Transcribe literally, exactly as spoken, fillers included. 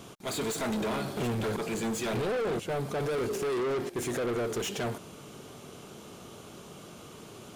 Ma se vezi candidat? Dacă prezențial? Nu, și am candidat de trei ori, de fiecare dată știam